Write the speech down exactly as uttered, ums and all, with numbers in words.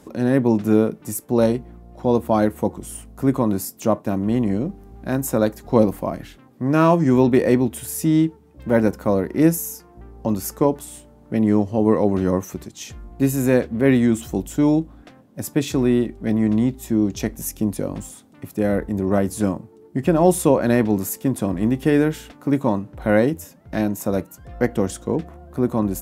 Enable the display qualifier focus. Click on this drop-down menu and select qualifier. Now you will be able to see where that color is on the scopes when you hover over your footage. This is a very useful tool, especially when you need to check the skin tones if they are in the right zone. You can also enable the skin tone indicator. Click on Parade and select Vector Scope. Click on this